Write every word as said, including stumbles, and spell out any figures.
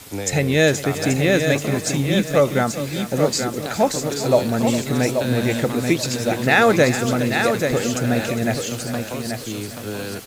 ten years, fifteen years making a T V program. As much as it would cost a lot of money, you can make maybe a couple of features of that. Nowadays, the money nowadays put into making an F P U.